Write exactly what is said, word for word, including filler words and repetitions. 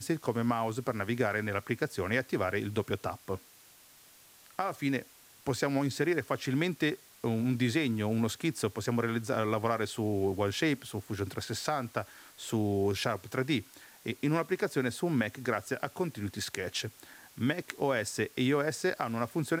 come mouse per navigare nell'applicazione e attivare il doppio tap. Alla fine possiamo inserire facilmente un disegno, uno schizzo, possiamo realizzare, lavorare su OneShape, su Fusion trecentosessanta, su Sharp tre D e in un'applicazione su un Mac grazie a Continuity Sketch. Mac O S e iOS hanno una funzione